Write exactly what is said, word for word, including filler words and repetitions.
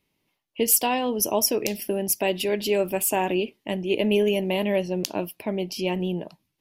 His style was also influenced by Giorgio Vasari and the Emilian mannerism of Parmigianino.